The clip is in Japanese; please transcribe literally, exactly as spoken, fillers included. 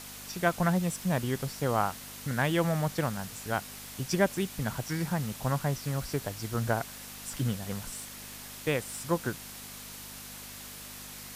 私がこの配信好きな理由としては、内容ももちろんなんですが、いちがつついたちのはちじはんにこの配信をしてた自分が好きになります。で、すごく